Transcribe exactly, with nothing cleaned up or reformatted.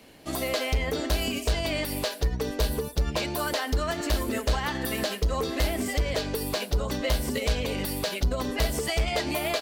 Sereno de ser. E toda noite no meu quarto vem me entorpecer, me entorpecer, me entorpecer, yeah.